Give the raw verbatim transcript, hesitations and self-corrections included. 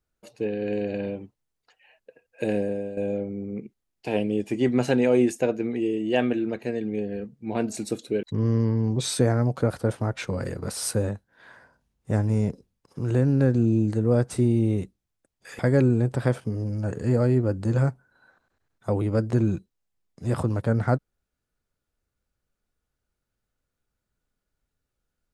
آآ آمم، يعني تجيب مثلًا إيه آي يستخدم ي يعمل مكان الم مهندس الsoftware؟ إمم، بُص يعني أنا ممكن أختلف معاك شوية، بس يعني لأن ال دلوقتي الحاجة اللي أنت خايف من إيه آي يبدلها أو يبدل ياخد مكان حد